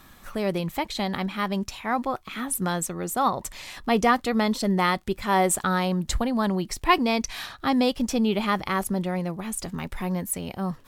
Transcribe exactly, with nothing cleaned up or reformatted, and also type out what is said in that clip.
clear the infection, I'm having terrible asthma as a result. My doctor mentioned that because I'm twenty-one weeks pregnant, I may continue to have asthma during the rest of my pregnancy. Oh,